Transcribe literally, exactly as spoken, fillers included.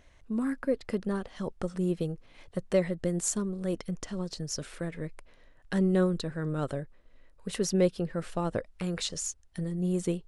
Margaret could not help believing that there had been some late intelligence of Frederick, unknown to her mother, which was making her father anxious and uneasy.